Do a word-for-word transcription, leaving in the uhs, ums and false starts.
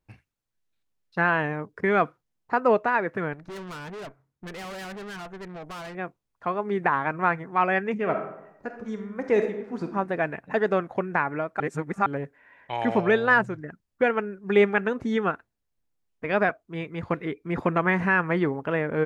ใช่ครับคือแบบถ้าโดตาเปรียบเสมือนเกมหมาที่แบบเหมือน แอล โอ แอล ใช่ไหมครับที่เป็นโมบ้าอะไรเงี้ยเขาก็มีด่ากันว่างวาโลแรนต์นี่คือแบบถ้าทีมไม่เจอทีมที่พูดสุภาพใจกันเนี่ยถ้าจะโดนคนด่าไปแล้วกลับเลยสุภาพเลยอ๋คือผมเล่นล่าอสุดเนี่ยเพื่อนมันเบลมกันทั้งทีมอ่ะแต่ก็แบบมีมีคนเอกมีคนทำให้ห้ามไว้อยู่มันก็เลยเออ